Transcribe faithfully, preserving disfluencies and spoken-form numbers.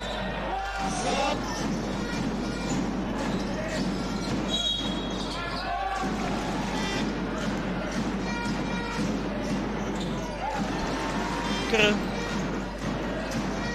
Krr.